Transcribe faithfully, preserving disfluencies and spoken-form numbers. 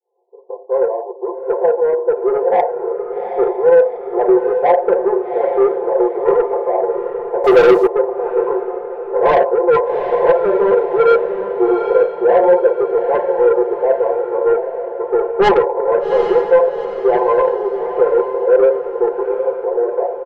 Solo con la